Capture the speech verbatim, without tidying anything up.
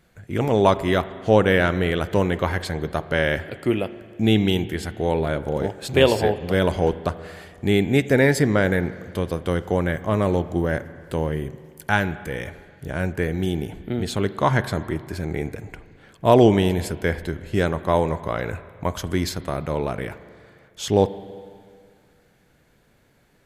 ilman lakia, H D M I:llä, tonni kahdeksankymmentä p, kyllä. Niin mintissä kuin olla ja voi. No, velhoutta. velhoutta. Niin niiden ensimmäinen tota, toi kone, Analogue, toi N T ja N T Mini, mm. missä oli kahdeksanbiittisen Nintendo. Alumiinista tehty hieno kaunokainen, maksoi viisisataa dollaria. Slot